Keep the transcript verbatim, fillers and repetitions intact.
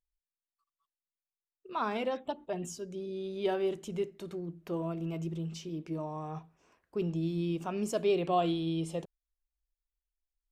Ma in realtà penso di averti detto tutto in linea di principio, quindi fammi sapere poi se